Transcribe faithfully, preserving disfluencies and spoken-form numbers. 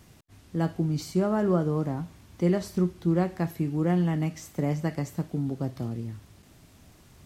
La Comissió Avaluadora té l'estructura que figura en l'annex tres d'aquesta convocatòria.